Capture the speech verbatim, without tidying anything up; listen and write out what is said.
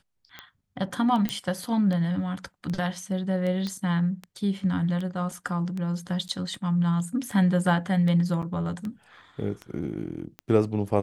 E, tamam işte son dönemim artık bu dersleri de verirsem ki finallere de az kaldı biraz ders çalışmam lazım. Sen de zaten beni zorbaladın. Evet, e, biraz bunun